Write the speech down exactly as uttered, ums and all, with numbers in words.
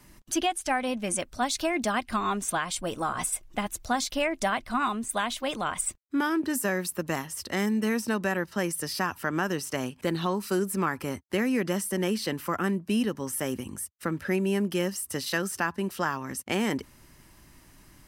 To get started, visit plushcare.com slash weight loss. That's plushcare.com slash weight loss. Mom deserves the best, and there's no better place to shop for Mother's Day than Whole Foods Market. They're your destination for unbeatable savings, from premium gifts to show-stopping flowers and